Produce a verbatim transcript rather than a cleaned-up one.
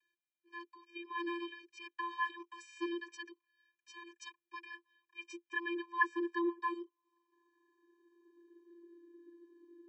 నాకు విమానాలు ఇచ్చే ఆహారం అస్సలు నచ్చదు. చాలా చప్పగా విచిత్రమైన వాసనతో ఉంటాయి.